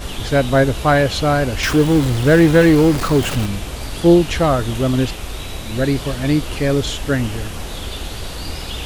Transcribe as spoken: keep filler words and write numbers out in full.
He sat by the fireside, a shriveled, very, very old coachman, full charge of reminiscence, ready for any careless stranger.